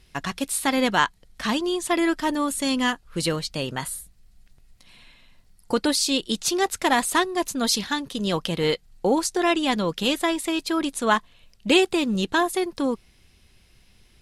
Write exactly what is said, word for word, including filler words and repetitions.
可決されれば解任される可能性が浮上しています。今年いちがつからさんがつの四半期におけるオーストラリアの経済成長率は れいてんにパーセント を